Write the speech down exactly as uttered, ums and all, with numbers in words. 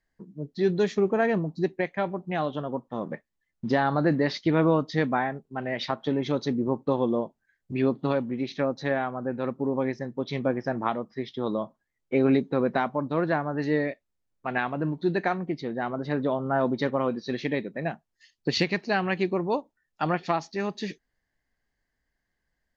মুক্তিযুদ্ধ শুরু করার আগে মুক্তিযুদ্ধের প্রেক্ষাপট নিয়ে আলোচনা করতে হবে, যে আমাদের দেশ কিভাবে হচ্ছে বায়ান মানে সাতচল্লিশে হচ্ছে বিভক্ত হলো, বিভক্ত হয়ে ব্রিটিশরা হচ্ছে আমাদের ধরো পূর্ব পাকিস্তান, পশ্চিম পাকিস্তান, ভারত সৃষ্টি হলো, এগুলো লিখতে হবে। তারপর ধরো যে আমাদের যে মানে আমাদের মুক্তিযুদ্ধের কারণ কি ছিল, যে আমাদের সাথে যে অন্যায় অবিচার করা হয়েছিল সেটাই তো, তাই না? তো সেক্ষেত্রে আমরা কি করব, আমরা ফার্স্টে হচ্ছে